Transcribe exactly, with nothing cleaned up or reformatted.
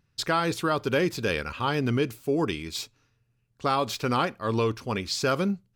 Skies throughout the day today and a high in the mid forties. Clouds tonight are low twenty-seven.